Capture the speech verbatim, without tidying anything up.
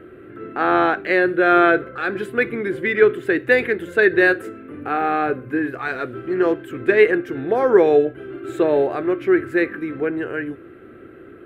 Uh, and uh, I'm just making this video to say thank you and to say that uh, the, uh, you know, today and tomorrow. So I'm not sure exactly when are you